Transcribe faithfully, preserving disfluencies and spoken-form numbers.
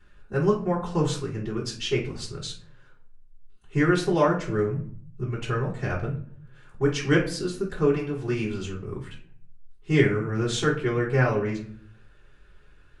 Then look more closely into its shapelessness. Here is the large room, the maternal cabin, which rips as the coating of leaves is removed. Here are the circular galleries.